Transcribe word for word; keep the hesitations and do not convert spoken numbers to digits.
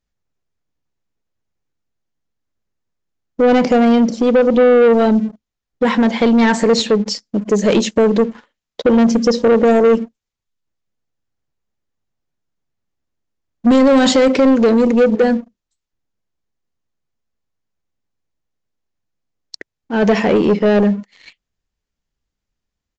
وانا كمان في برضو آم، لأحمد حلمي عسل اسود، ما بتزهقيش برضو طول ما انتي بتتفرجي عليه. ميدو مشاكل جميل جدا. اه ده حقيقي فعلا.